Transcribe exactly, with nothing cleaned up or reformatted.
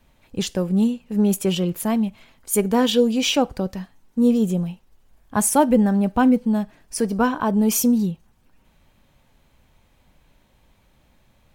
и что в ней вместе с жильцами всегда жил еще кто-то, невидимый. Особенно мне памятна судьба одной семьи.